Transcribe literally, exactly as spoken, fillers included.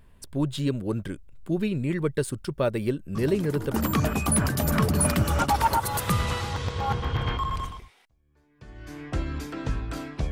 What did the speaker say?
பூஜ்யம் ஒன்று புவி நீள்வட்ட சுற்றுப்பாதையில் நிலைநிறுத்தப்பட்டுள்ளது.